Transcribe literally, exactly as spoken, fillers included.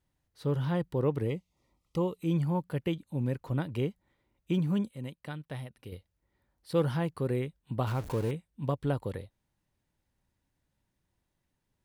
ᱥᱚᱨᱦᱟᱭ ᱯᱚᱨᱚᱵᱽ ᱨᱮ ᱛᱚ ᱤᱧᱦᱚᱸ ᱠᱟᱹᱴᱤᱡ ᱩᱢᱮᱨ ᱠᱷᱚᱱᱟᱜ ᱜᱮ ᱤᱧᱦᱚᱸᱧ ᱮᱱᱮᱡ ᱠᱟᱱ ᱛᱟᱦᱮᱸᱫ ᱜᱮ ᱥᱚᱨᱦᱟᱭ ᱠᱚᱨᱮ, ᱵᱟᱦᱟ ᱠᱚᱨᱮ, ᱵᱟᱯᱞᱟ ᱠᱚᱨᱮ ᱾